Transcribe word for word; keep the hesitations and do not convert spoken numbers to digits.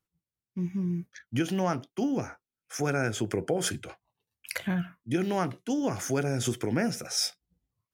Uh-huh. Dios no actúa fuera de su propósito. Claro. Dios no actúa fuera de sus promesas.